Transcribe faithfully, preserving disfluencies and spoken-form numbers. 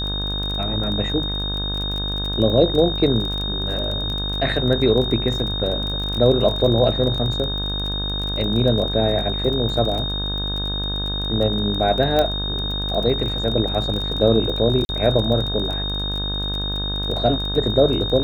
انا بشوف لغايه ممكن آه، اخر نادي اوروبي كسب آه، دوري الابطال اللي هو ألفين وخمسة، الميلان وقتها ألفين وسبعة. من بعدها قضيه الفساد اللي حصلت في الدوري الايطالي هي دمرت كل حاجه، وخلت الدوري الايطالي